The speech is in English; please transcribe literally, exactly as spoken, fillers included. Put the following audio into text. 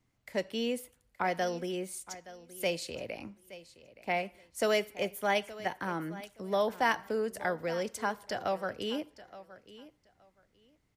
Cookies are the least are the least satiating. satiating. Okay, so it's okay. it's like so the um, like low fat foods are really tough to overeat.